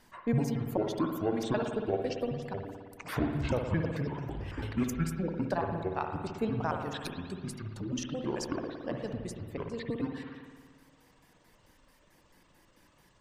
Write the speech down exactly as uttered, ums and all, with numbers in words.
Wie man sich vorstellt, vor mich alles für die Richtung. Jetzt bist du im Traumbad, du bist Filmradiostudio, du bist im Tonstudio als Sprecher, du bist im Fernsehstudio.